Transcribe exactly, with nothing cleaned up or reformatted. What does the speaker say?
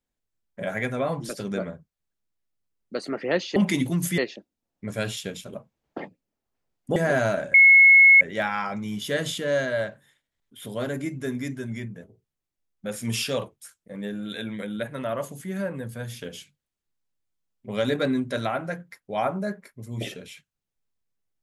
يعني حاجه تبعهم بس ب... بتستخدمها. بس ما فيهاش ممكن يكون فيها، شاشه. ما فيهاش شاشه لا. فيها يعني شاشه صغيره جدا جدا جدا، بس مش شرط. يعني ال- ال- اللي احنا نعرفه فيها ان ما فيهاش شاشه، وغالبا انت اللي عندك وعندك ما فيهوش شاشه.